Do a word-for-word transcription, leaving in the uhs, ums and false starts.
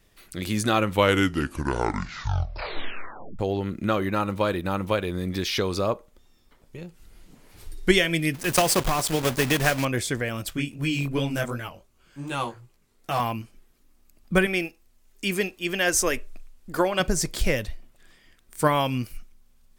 Like, he's not invited. They could have had a told him, no, you're not invited, not invited, and then he just shows up. Yeah. But yeah, I mean, it's also possible that they did have him under surveillance. We we will never know. No. Um, but I mean, even even as like growing up as a kid, from